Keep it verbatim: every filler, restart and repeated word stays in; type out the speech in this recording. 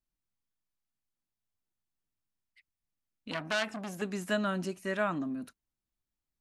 Ya, belki biz de bizden öncekileri anlamıyorduk.